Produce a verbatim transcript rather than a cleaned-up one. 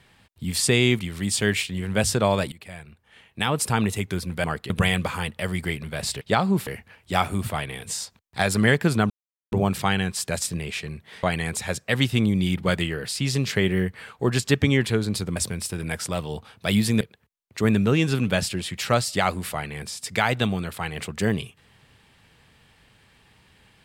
You've saved, you've researched, and you've invested all that you can. Now it's time to take those investment market, the brand behind every great investor. Yahoo, Yahoo Finance. As America's number one finance destination, Finance has everything you need, whether you're a seasoned trader or just dipping your toes into the investments to the next level by using the Join the millions of investors who trust Yahoo Finance to guide them on their financial journey.